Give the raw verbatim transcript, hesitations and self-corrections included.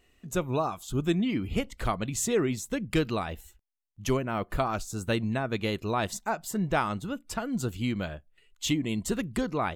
of laughs with the new hit comedy series, The Good Life. Join our cast as they navigate life's ups and downs with tons of humor. Tune in to The Good Life